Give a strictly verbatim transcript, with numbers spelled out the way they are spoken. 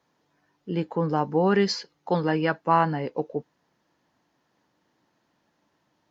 Li kunlaboris kun la japanaj okupantoj.